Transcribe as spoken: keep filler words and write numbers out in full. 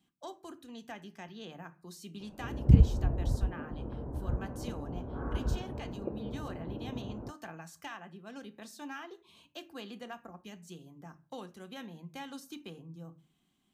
Opportunità di carriera, possibilità di crescita personale, formazione, ricerca di un migliore allineamento tra la scala di valori personali e quelli della propria azienda, oltre ovviamente allo stipendio.